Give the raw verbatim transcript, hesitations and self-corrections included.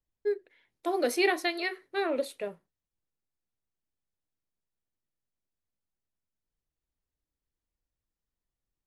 Hmm, tahu nggak sih rasanya? Males dah.